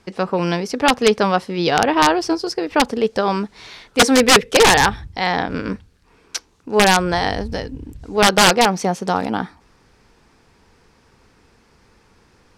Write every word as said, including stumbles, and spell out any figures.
situationen. Vi ska prata lite om varför vi gör det här och sen så ska vi prata lite om det som vi brukar göra. Um, våran, uh, våra dagar de senaste dagarna.